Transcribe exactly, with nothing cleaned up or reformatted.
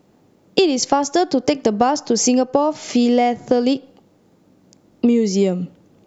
it is faster to take the bus to Singapore Philatelic Museum